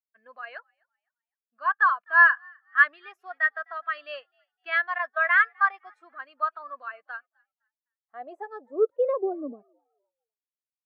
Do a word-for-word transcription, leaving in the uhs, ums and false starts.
भन्नुभयो। गत हप्ता हामीले सोध्दा त तपाईले क्यामेरा जडान गरेको छु भनी बताउनु भयो त। हामीसँग झुट किन बोल्नु भयो?